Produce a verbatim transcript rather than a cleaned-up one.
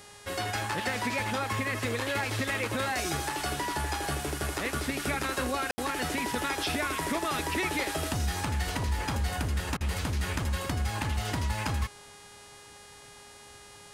And don't forget Club Kinetic, we like to let it play. M C Gun on the one, I want to see some action. Come on, kick it.